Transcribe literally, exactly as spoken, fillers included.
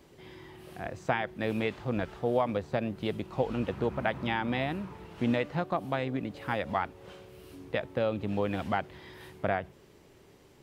สายในเมทนทวมเบอร์เซนเจียบิโคนึงแต่ตัวประดับยาแม้นวินัยเท่าก็ใบวินิจฉัยบัตรแต่เติงจมูกหนึ่งบัตรประ